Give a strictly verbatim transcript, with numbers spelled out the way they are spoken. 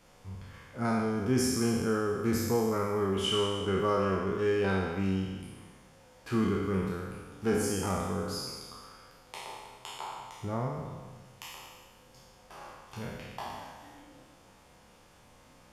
And this, printer, this program will show the value of A and B to the printer. Let's see how it works. Now, yeah.